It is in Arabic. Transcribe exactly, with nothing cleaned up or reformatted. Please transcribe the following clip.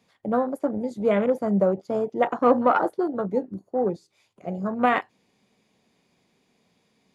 إن هُم مثلًا مش بيعملوا ساندوتشات، لأ هُم أصلًا ما بيطبخوش، يعني هُم